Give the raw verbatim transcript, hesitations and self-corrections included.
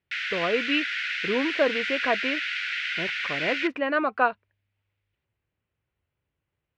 तोय बी रूम सर्विसेखातीर, हें खरेंच दिसलेंना म्हाका.